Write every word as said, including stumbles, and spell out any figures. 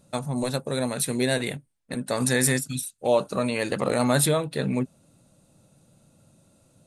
la famosa programación binaria. Entonces, esto es otro nivel de programación que es muy